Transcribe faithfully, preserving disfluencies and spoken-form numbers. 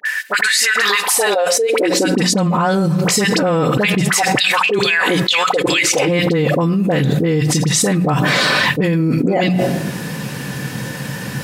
Og du siger det lidt selv også, ikke? Altså, det står meget tæt og rigtig tæt, hvor du er i jorden, hvor I skal have et omvalg øh, til december. Øhm, ja. Men